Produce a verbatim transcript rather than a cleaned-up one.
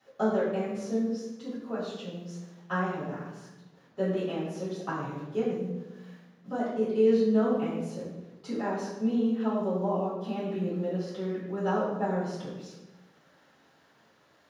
other answers to the questions I have asked than the answers I have given, but it is no answer to ask me how the law can be administered without barristers.